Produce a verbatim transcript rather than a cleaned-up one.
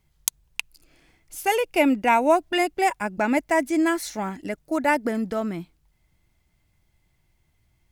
Selicem ɖe awɔ gblẽ kple agbametadzi na srɔ̃a le Kodagbendɔ me.